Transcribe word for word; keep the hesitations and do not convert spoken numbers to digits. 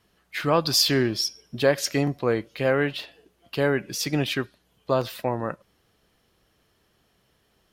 Throughout the series, Jak's gameplay carried carried a signature platformer.